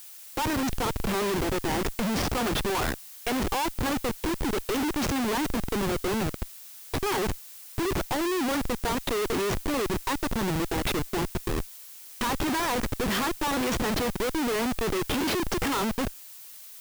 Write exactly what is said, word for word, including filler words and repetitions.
Battery stock volume butter bags produce so much more, and is all priced at fifty to eighty percent less than similar brands. Plus, these only work for factories that use food and ethical manufacturing practices. Pack your bags with high-quality essentials you'll be wearing for vacations to come with